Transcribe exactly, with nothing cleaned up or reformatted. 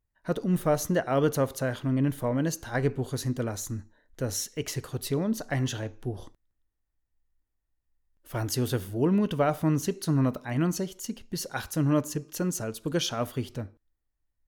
hat umfassende Arbeitsaufzeichnungen in Form eines Tagebuches hinterlassen, das Exekutionseinschreibbuch. Franz Josef Wohlmuth war von siebzehnhunderteinundsechzig bis achtzehnhundertsiebzehn Salzburger Scharfrichter.